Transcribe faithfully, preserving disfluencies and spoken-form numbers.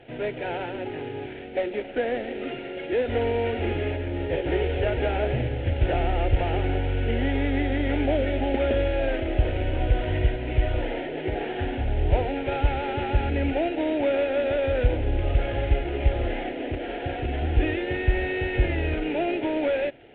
Pegana, and you say, Eloi, Elishadai, Shama, Mungu Omba ni Mungu we, si Mungu we.